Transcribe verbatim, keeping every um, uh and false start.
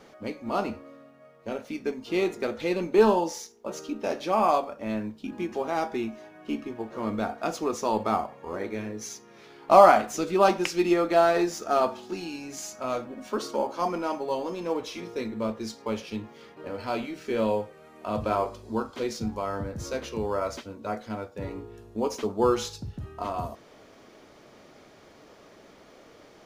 make money. Got to feed them kids, got to pay them bills. Let's keep that job and keep people happy, keep people coming back. That's what it's all about, right, guys? All right, so if you like this video, guys, uh, please, uh, first of all, comment down below. Let me know what you think about this question and how you feel about workplace environment, sexual harassment, that kind of thing. What's the worst uh,